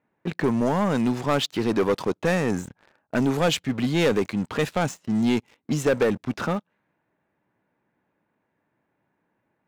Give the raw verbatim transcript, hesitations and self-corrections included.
quelques mois, un ouvrage tiré de votre thèse, un ouvrage publié avec une préface signée Isabelle Poutrin,